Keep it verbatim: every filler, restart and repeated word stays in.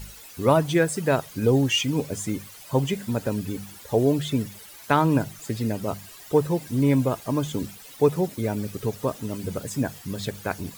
ꯔꯥꯖ꯭ꯌ ꯑꯁꯤꯗ ꯂꯧꯎ ꯁꯤꯡꯎ ꯑꯁꯤ ꯍꯧꯖꯤꯛ ꯃꯇꯝꯒꯤ ꯊꯧꯑꯣꯡꯁꯤꯡ ꯇꯥꯡꯅ ꯁꯤꯖꯤꯟꯅꯕ, ꯄꯣꯠꯊꯣꯛ ꯅꯦꯝꯕ ꯑꯃꯁꯨꯡ ꯄꯣꯠꯊꯣꯛ ꯌꯥꯝꯅ ꯄꯨꯊꯣꯛꯄ ꯉꯝꯗꯕ ꯑꯁꯤꯅ ꯃꯁꯛ ꯇꯥꯛꯏ꯫